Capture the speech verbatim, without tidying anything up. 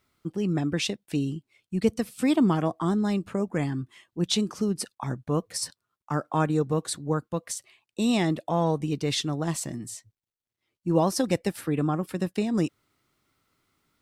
monthly membership fee, you get the Freedom Model online program, which includes our books, our audiobooks, workbooks, and all the additional lessons. You also get the Freedom Model for the family,